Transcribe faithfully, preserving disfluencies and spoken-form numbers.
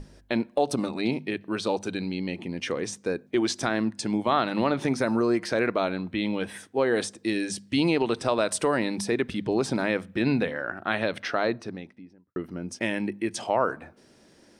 And ultimately, it resulted in me making a choice that it was time to move on. And one of the things I'm really excited about in being with Lawyerist is being able to tell that story and say to people, listen, I have been there. I have tried to make these improvements, and it's hard.